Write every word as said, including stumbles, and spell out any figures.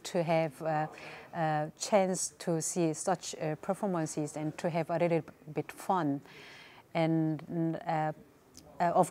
to have a, a chance to see such uh, performances and to have a little bit fun. And uh, uh, of